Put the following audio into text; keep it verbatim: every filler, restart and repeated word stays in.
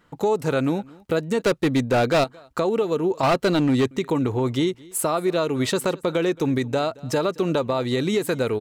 ವೃಕೋಧರನು ಪ್ರಜ್ಞೆ ತಪ್ಪಿ ಬಿದ್ದಾಗ ಕೌರವರು ಆತನನ್ನು ಎತ್ತಿಕೊಂಡು ಹೋಗಿ ಸಾವಿರಾರು ವಿಷಸರ್ಪಗಳೇ ತುಂಬಿದ್ದ ಜಲತುಂಡ ಬಾವಿಯಲ್ಲಿ ಎಸೆದರು.